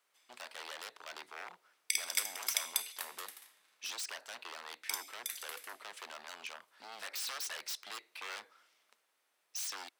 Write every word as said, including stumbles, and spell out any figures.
Quand il y allait pour aller voir, il y en avait de moins en moins qui tombaient. Jusqu'à temps qu'il n'y en ait plus aucun et qu'il n'y avait aucun phénomène, genre. Mm. Fait que ça, ça explique que c'est